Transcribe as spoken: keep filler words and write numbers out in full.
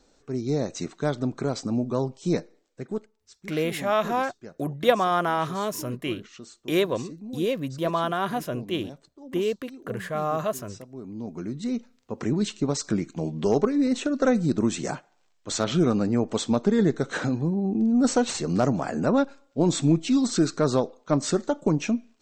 क्लेशाः उड्यमानाः सन्ति एवं ये विद्यमानाः सन्ति तेऽपि कृशाः सन्ति। По привычке воскликнул: «Добрый вечер, дорогие друзья!» Пассажиры на него посмотрели, как ну, на совсем нормального. Он смутился и сказал: «Концерт окончен».